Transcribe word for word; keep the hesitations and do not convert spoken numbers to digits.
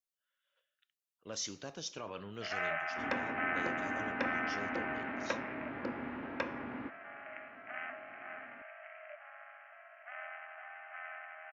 La ciutat es troba en una zona industrial dedicada a la producció de taulells.